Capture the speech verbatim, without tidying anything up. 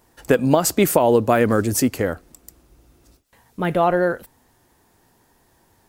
that must be followed by emergency care. My daughter